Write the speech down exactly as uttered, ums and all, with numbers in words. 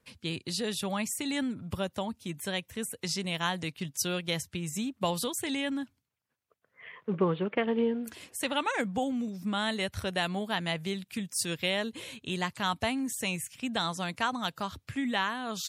Bien, je joins Céline Breton, qui est directrice générale de Culture Gaspésie. Bonjour Céline. Bonjour Caroline. C'est vraiment un beau mouvement, Lettres d'amour à ma ville culturelle, et la campagne s'inscrit dans un cadre encore plus large